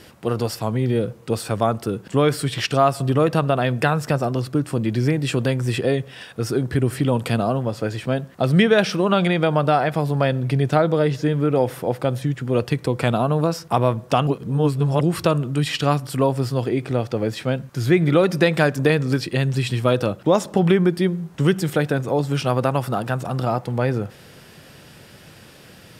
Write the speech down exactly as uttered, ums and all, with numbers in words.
Oder du hast Familie, du hast Verwandte. Du läufst durch die Straße und die Leute haben dann ein ganz, ganz anderes Bild von dir. Die sehen dich und denken sich, ey, das ist irgendein Pädophiler und keine Ahnung, was weiß ich mein. Also mir wäre es schon unangenehm, wenn man da einfach so meinen Genitalbereich sehen würde auf, auf ganz YouTube oder TikTok, keine Ahnung was. Aber dann muss ein Ruf dann durch die Straßen zu laufen, ist noch ekelhafter, weiß ich mein. Deswegen, die Leute denken halt in der Hinsicht nicht weiter. Du hast ein Problem mit ihm, du willst ihm vielleicht eins auswischen, aber dann auf eine ganz andere Art und Weise.